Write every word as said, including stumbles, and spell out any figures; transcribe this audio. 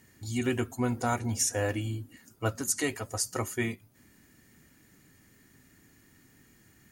Díly dokumentárních sérií "Letecké katastrofy"